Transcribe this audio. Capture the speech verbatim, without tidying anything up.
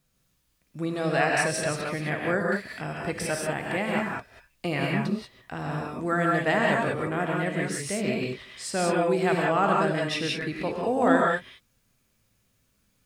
we know the Access Healthcare Network uh, picks up that gap. And uh, we're in Nevada, but we're not in every state. So we have a lot of uninsured people, or